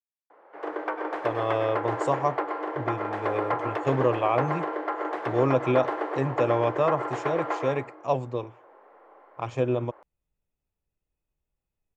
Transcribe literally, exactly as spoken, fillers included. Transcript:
أنا بانصحك بال بالخبرة اللي عندي، وباقول لك لأ، أنت لو هتعرف تشارك، شارك أفضل، عشان لمّا